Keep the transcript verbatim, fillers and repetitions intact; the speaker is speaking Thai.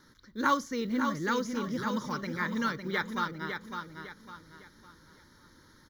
เล่าซีนให้หน่อยเล่าซีนที่เขามาขอแต่งงานให้หน่อยกูอยากฟังอยากฟัง